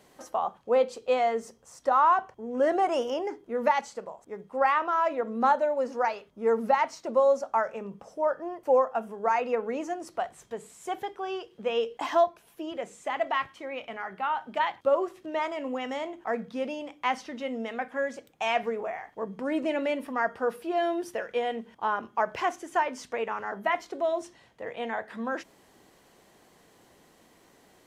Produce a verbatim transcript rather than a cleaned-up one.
which is stop limiting your vegetables. Your grandma, your mother was right. Your vegetables are important for a variety of reasons, but specifically they help feed a set of bacteria in our gut. Both men and women are getting estrogen mimickers everywhere. We're breathing them in from our perfumes. They're in um, our pesticides sprayed on our vegetables. They're in our commercial